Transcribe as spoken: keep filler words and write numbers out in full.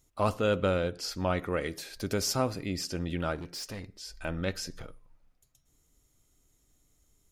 Other birds migrate to the southeastern United States and Mexico.